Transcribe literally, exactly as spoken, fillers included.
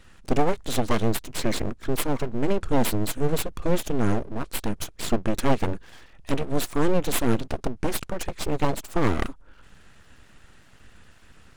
The directors of that institution consulted many persons who were supposed to know what steps should be taken, and it was finally decided that the best protection against fire